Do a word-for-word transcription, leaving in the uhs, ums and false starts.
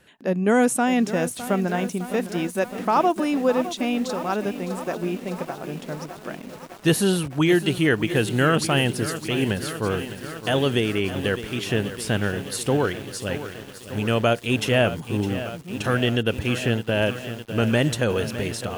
a neuroscientist, a neuroscientist from the nineteen fifties that probably would have changed a lot of the things that we think about in terms of the brain. This is weird to hear because neuroscience is famous for elevating their patient-centered stories. Like, we know about H M, who turned into the patient that Memento is based on.